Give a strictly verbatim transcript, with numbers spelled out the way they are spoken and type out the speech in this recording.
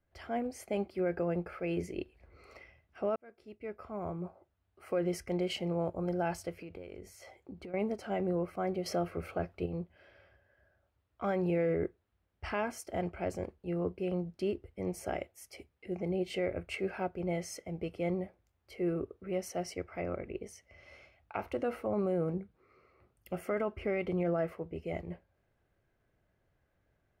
times think you are going crazy. However, keep your calm, for this condition will only last a few days. During the time, you will find yourself reflecting on your past and present. You will gain deep insights to the nature of true happiness and begin to reassess your priorities. After the full moon, a fertile period in your life will begin.